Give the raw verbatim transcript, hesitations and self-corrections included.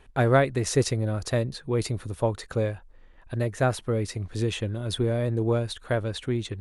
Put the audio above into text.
I write this sitting in our tent, waiting for the fog to clear, an exasperating position as we are in the worst crevassed region.